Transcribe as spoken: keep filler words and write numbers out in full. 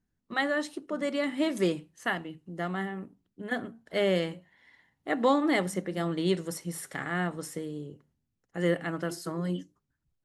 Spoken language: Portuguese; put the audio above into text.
Mas eu acho que poderia rever, sabe? Dar uma. Não, é, é bom, né? Você pegar um livro, você riscar, você fazer anotações.